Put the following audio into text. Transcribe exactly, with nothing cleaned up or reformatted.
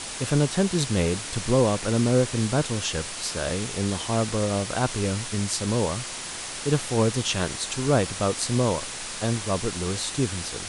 If an attempt is made to blow up an American battleship, say, in the harbor of Apia in Samoa, it affords a chance to write about Samoa and Robert Louis Stevenson.